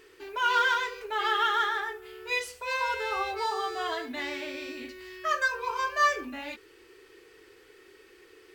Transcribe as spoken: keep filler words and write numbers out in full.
Man, man is for the woman made, and the woman made.